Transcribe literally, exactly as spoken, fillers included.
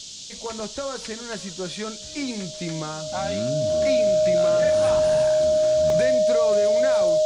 Cuando estabas en una situación íntima, Ay. íntima, dentro de un auto.